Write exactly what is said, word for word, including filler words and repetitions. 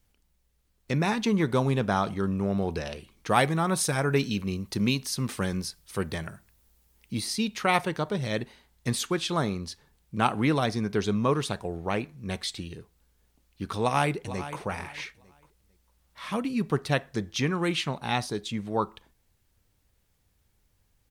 Imagine you're going about your normal day, driving on a Saturday evening to meet some friends for dinner. You see traffic up ahead and switch lanes, not realizing that there's a motorcycle right next to you. You collide and they crash. How do you protect the generational assets you've worked